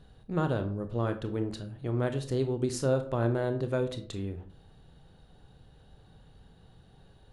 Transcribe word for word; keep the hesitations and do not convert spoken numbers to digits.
"Madam," replied De Winter, "your Majesty will be served by a man devoted to you."